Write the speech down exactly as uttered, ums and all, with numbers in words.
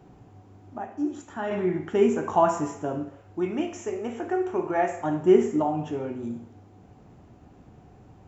But each time we replace a core system, we make significant progress on this long journey.